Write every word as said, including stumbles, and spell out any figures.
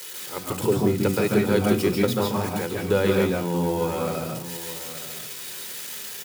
عم تدخل بتقنية الهيدروجين بس ما راح تعمل دايما